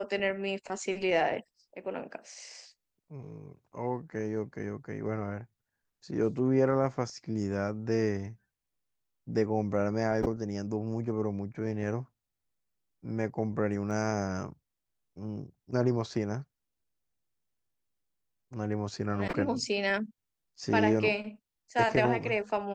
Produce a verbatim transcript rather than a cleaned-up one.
tener mis facilidades económicas. Mm, ok, ok, ok. Bueno, a ver. Si yo tuviera la facilidad de, de comprarme algo teniendo mucho, pero mucho dinero, me compraría una, un- una limusina. Una limusina Una nunca. limusina, Sí, ¿para yo no. qué? O Es sea, que te vas a no. creer famoso.